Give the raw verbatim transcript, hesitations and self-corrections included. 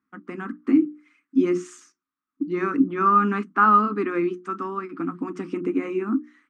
norte-norte, y es, yo, yo no he estado, pero he visto todo y conozco mucha gente que ha ido,